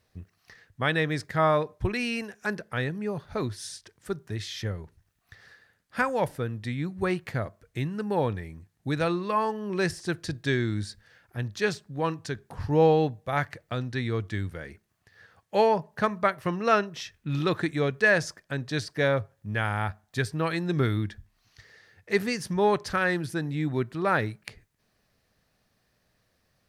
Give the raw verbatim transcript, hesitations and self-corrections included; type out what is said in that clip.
My name is Carl Pauline, and I am your host for this show. How often do you wake up in the morning with a long list of to-dos and just want to crawl back under your duvet? Or come back from lunch, look at your desk and just go, nah, just not in the mood. If it's more times than you would like,